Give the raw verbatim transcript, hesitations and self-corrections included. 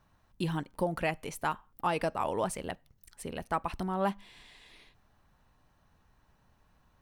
ihan konkreettista aikataulua sille, sille tapahtumalle.